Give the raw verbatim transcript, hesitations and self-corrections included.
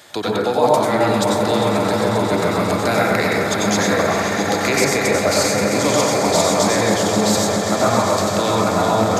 Tunnetut ovat viranomaisten toiminnat ja kulttuurin kannalta tärkeitä, se on selvä, mutta keskeistä tässä isossa kuvassa on se, että Suomessa nämä toiminnat